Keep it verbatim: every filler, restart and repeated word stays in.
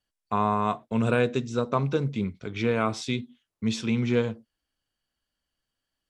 a on hraje teď za tamten tým, takže já si myslím, že